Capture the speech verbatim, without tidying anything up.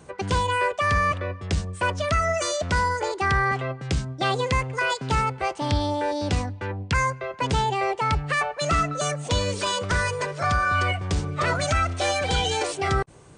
Potato dog, such a roly-poly dog. Yeah, you look like a potato. Oh, potato dog, how we love you. Snoozing on the floor, how we love to hear you snore.